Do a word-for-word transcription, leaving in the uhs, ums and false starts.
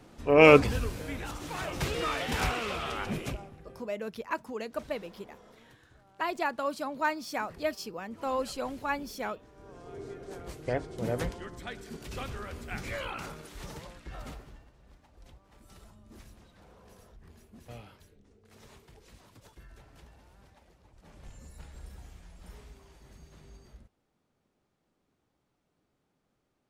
Ugh.哭袂落去，啊哭咧，搁爬袂起来。大家都相欢笑，也是阮都相欢笑。Okay, whatever.